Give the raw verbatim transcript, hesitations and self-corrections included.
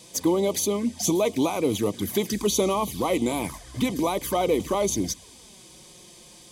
It's going up soon? Select ladders are up to fifty percent off right now. Get Black Friday prices